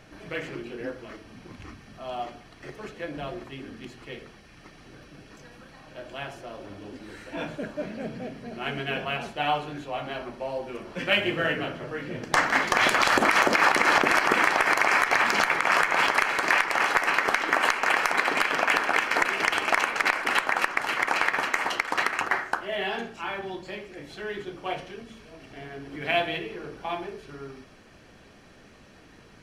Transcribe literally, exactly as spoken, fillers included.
especially with an airplane. Uh, the first ten thousand feet are a piece of cake. That last thousand goes real fast. And I'm in that last thousand, so I'm having a ball doing it. Thank you very much. I appreciate it. And I will take a series of questions, and if you have any or comments or